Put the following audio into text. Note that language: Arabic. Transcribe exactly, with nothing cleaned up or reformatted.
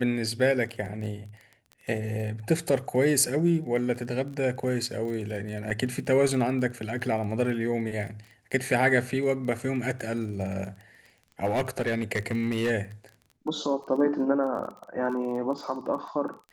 بالنسبة لك يعني آه، بتفطر كويس قوي ولا تتغدى كويس قوي؟ لان يعني اكيد في توازن عندك في الاكل على مدار اليوم، يعني اكيد في حاجة في وجبة فيهم اتقل آه، او اكتر يعني ككميات. بص، هو بطبيعة إن أنا يعني بصحى متأخر،